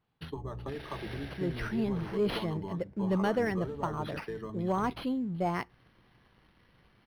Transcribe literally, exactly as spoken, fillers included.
the transition, the, the mother and the father, watching that